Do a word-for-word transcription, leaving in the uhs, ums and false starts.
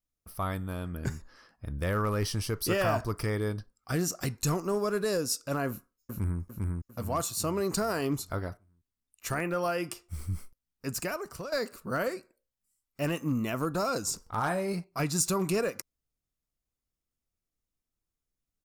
find them, and, and their relationships are yeah. complicated. I just, I don't know what it is. And I've, mm-hmm, mm-hmm, I've watched it so many times. Okay. Trying to like, it's got to click, right? And it never does. I, I just don't get it.